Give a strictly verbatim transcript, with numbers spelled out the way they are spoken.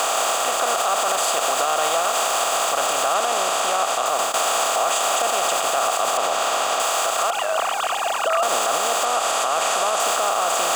Electrical आपणस्य उदारया प्रतिदाननीत्या अहम् आश्चर्यचकितः अभवम्। तथा नम्यता आश्वासिका आसीत्।